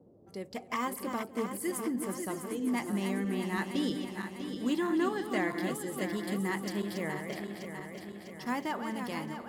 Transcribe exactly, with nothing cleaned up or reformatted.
to ask about the existence of something that may or may not be. We don't know if there are cases that he cannot take care of it. Try that one again.